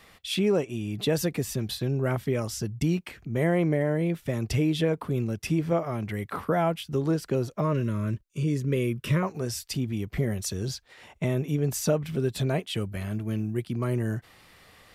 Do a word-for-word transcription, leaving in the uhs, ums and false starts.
Sheila E., Jessica Simpson, Raphael Sadiq, Mary Mary, Fantasia, Queen Latifah, Andre Crouch. The list goes on and on. He's made countless T V appearances and even subbed for the Tonight Show band when Ricky Minor